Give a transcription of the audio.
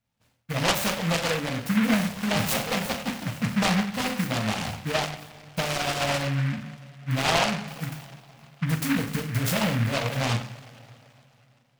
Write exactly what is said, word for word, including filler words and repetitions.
Ja, dat is omdat er een relatieve plaats is. Maar hoe kijkt u daarnaar? Ja, um, nou, natuurlijk, er zijn wel, ja,